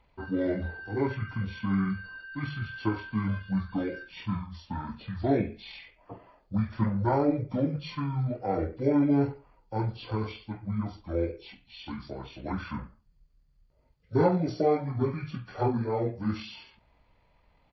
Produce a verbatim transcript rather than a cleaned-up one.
One, and as you can see, this is testing, we've got two thirty volts. We can now go to our boiler and test that we have got safe isolation. Now we're finally ready to carry out this